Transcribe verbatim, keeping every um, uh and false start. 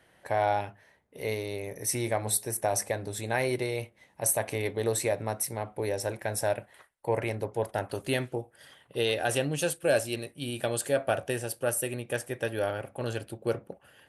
Acá, eh, si digamos te estabas quedando sin aire, hasta qué velocidad máxima podías alcanzar corriendo por tanto tiempo. Eh, hacían muchas pruebas y, en- y digamos que aparte de esas pruebas técnicas que te ayudaban a conocer tu cuerpo,